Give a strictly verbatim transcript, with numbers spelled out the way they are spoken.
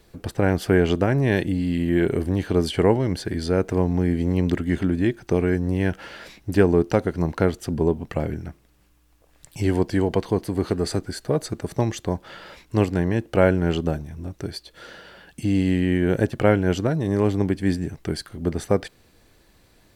постраиваем свои ожидания и в них разочаровываемся. Из-за этого мы виним других людей, которые не делают так, как нам кажется было бы правильно. И вот его подход выхода с этой ситуации — это в том, что нужно иметь правильные ожидания. Да? То есть, и эти правильные ожидания, они должны быть везде. То есть как бы достаточно